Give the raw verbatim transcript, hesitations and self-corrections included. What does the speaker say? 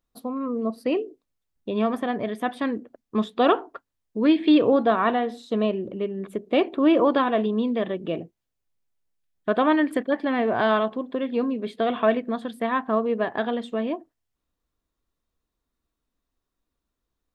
مقسوم نصين. يعني هو مثلا الريسبشن مشترك، وفي اوضه على الشمال للستات واوضه على اليمين للرجاله. فطبعا الستات لما يبقى على طول طول اليوم يبقى بيشتغل حوالي اتناشر ساعه، فهو بيبقى اغلى شويه.